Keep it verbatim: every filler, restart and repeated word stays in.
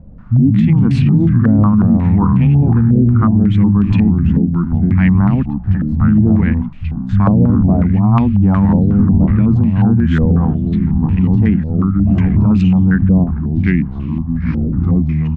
reaching the smooth ground before any of the newcomers overtake you. Time out and speed away, followed by wild yells from a dozen Kurdish girls and Tate and a dozen of their dogs.